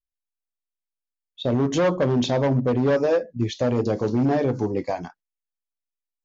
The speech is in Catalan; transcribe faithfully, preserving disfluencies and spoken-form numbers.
Saluzzo començava un període d'història jacobina i republicana.